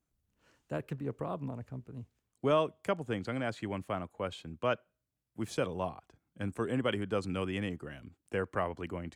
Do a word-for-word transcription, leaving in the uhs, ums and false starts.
that could be a problem on a company. Well, a couple things. I'm going to ask you one final question, but we've said a lot. And for anybody who doesn't know the Enneagram, they're probably going